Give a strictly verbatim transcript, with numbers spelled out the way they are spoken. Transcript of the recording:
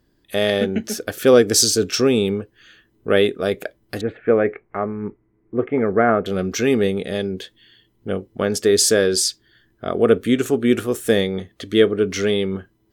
And I feel like this is a dream, right? Like, I just feel like I'm looking around and I'm dreaming, and, you know, Wednesday says, uh, what a beautiful, beautiful thing to be able to dream